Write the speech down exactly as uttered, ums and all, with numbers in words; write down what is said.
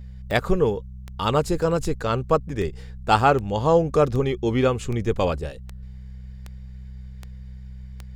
এখনও আনাচে কানাচে কান পাতিলে তাহার মহাওঙ্কারধ্বনি অবিরাম শুনিতে পাওয়া যায়